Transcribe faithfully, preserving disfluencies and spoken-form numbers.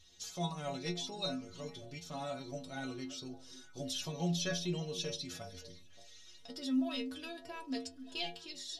van Aarle-Riksel en een groot gebied van rond Aarle-Riksel rond, van rond zestienhonderd, zestienvijftig. Het is een mooie kleurkaart met kerkjes